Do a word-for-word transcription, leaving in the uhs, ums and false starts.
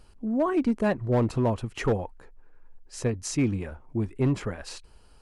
"Why did that want a lot of chalk?" said Celia with interest.